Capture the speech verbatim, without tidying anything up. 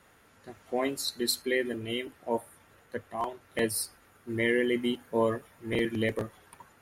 The coins display the name of the town as Marylebone or Marylebone.